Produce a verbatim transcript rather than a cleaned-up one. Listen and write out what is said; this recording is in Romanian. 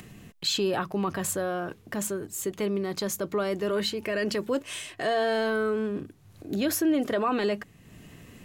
Și acum, ca să, ca să se termine această ploaie de roșii care a început, eu sunt dintre mamele